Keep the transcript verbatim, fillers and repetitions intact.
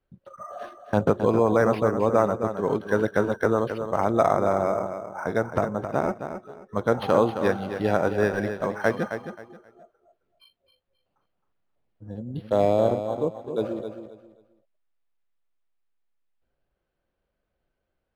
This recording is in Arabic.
انت تقول له والله مثلا الوضع انا كنت بقول كذا كذا كذا بس بعلق على حاجة انت عملتها، ما كانش قصدي يعني فيها اذى ليك او حاجة. فاهمني؟ فالموضوع لذيذ.